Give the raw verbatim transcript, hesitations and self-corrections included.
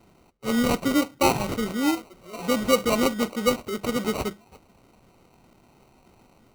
Il n'y a toujours pas à ce jour d'objet planète découvert autour de cette